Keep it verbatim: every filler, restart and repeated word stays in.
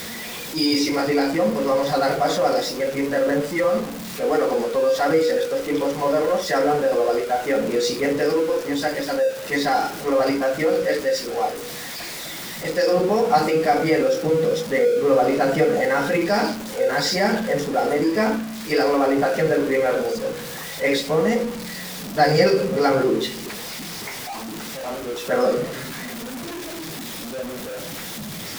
Y sin más dilación, pues vamos a dar paso a la siguiente intervención, que bueno, como todos sabéis, en estos tiempos modernos se hablan de globalización y el siguiente grupo piensa que esa, que esa globalización es desigual. Este grupo hace hincapié en los puntos de globalización en África, en Asia, en Sudamérica y la globalización del primer mundo. Expone Daniel Glamluch. Perdón.